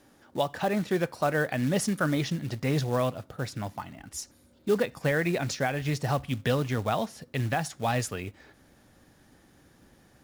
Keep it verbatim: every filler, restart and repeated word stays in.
while cutting through the clutter and misinformation in today's world of personal finance. You'll get clarity on strategies to help you build your wealth, invest wisely,